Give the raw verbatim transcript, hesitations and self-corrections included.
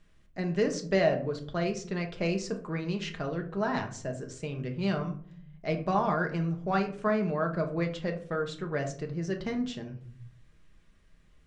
And this bed was placed in a case of greenish colored glass, as it seemed to him, a bar in the white framework of which had first arrested his attention.